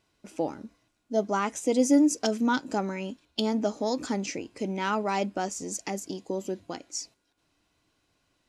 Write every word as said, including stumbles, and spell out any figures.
form. The black citizens of Montgomery and the whole country could now ride buses as equals with whites.